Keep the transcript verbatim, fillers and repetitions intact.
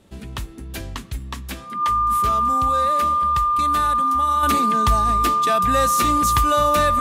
From away, in the morning light, your blessings flow every